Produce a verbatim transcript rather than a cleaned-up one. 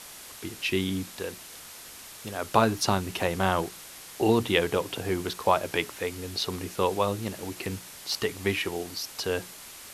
be achieved, and you know, by the time they came out, audio Doctor Who was quite a big thing, and somebody thought, well, you know, we can stick visuals to